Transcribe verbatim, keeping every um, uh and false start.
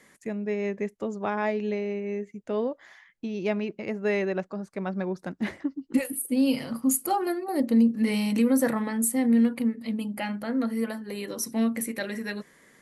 de, de estos bailes y todo, y, y a mí es de, de las cosas que más me gustan. Sí, justo hablando de, peli- de libros de romance, a mí uno que me me encantan, no sé si lo has leído, supongo que sí, tal vez sí te gusta.